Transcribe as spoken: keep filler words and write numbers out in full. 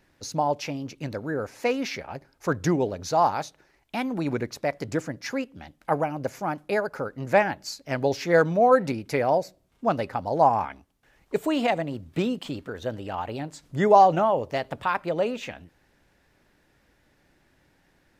a small change in the rear fascia for dual exhaust, and we would expect a different treatment around the front air curtain vents, and we'll share more details when they come along. If we have any beekeepers in the audience, you all know that the population